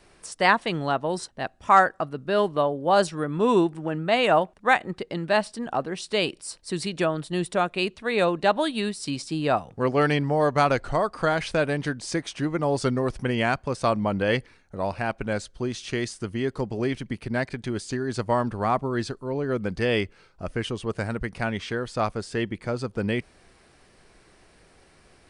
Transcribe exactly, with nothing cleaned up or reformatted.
staffing levels. That part of the bill, though, was removed when Mayo threatened to invest in other states. Susie Jones, News Talk eight thirty W C C O. We're learning more about a car crash that injured six juveniles in North Minneapolis on Monday. It all happened as police chased the vehicle believed to be connected to a series of armed robberies earlier in the day. Officials with the Hennepin County Sheriff's Office say because of the nature